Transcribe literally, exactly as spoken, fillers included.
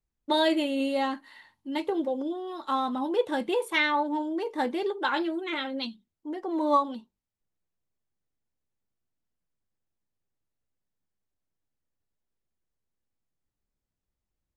Bơi thì à, nói chung cũng ờ, mà không biết thời tiết sao, không biết thời tiết lúc đó như thế nào đây này, không biết có mưa không này.